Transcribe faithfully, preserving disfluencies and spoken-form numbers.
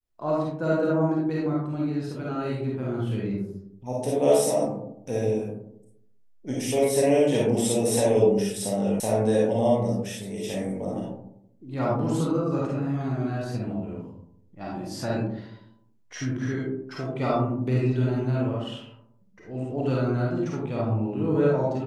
Azıcık daha devam edip benim aklıma gelirse ben araya girip hemen söyleyeyim. Hatırlarsan e, üç dört sene önce Bursa'da sel olmuştu sanırım. Sen de onu anlatmıştın geçen gün bana. Ya Bursa'da zaten hemen hemen her sene oluyor. Yani sel, çünkü çok yağmur belli dönemler var. O, o dönemlerde çok yağmur oluyor ve altyapı